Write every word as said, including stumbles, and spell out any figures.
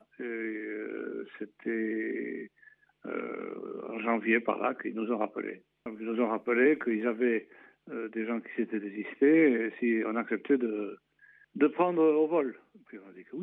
Euh, c'était euh, en janvier par là qu'ils nous ont rappelé. Ils nous ont rappelé qu'ils avaient euh, des gens qui s'étaient désistés et si on acceptait de, de prendre au vol. Puis on a dit que oui.